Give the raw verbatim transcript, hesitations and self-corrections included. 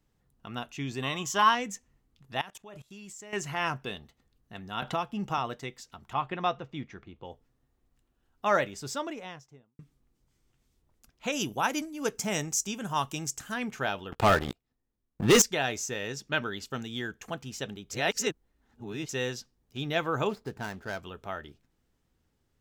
I'm not choosing any sides. That's what he says happened. I'm not talking politics. I'm talking about the future, people. Alrighty, so somebody asked him, hey, why didn't you attend Stephen Hawking's time traveler party? This guy says, remember, he's from the year twenty seventy-two. He says he never hosted a time traveler party.